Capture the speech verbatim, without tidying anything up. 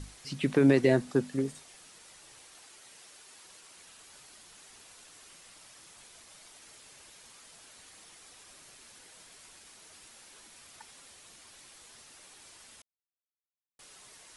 Si tu peux m'aider un peu plus.